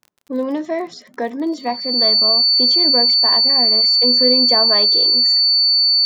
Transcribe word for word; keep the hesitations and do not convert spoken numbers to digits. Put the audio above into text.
Luniverse, Goodman's record label, featured works by other artists, including Del Vikings.